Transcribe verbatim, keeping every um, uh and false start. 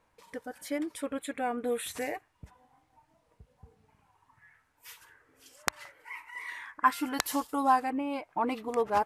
দেখতে পাচ্ছেন ছোট ছোট আম ধরছে। আসলে ছোট বাগানে অনেকগুলো গাছ